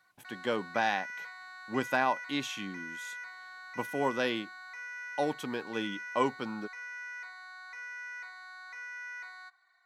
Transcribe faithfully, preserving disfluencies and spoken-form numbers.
to go back without issues before they ultimately open the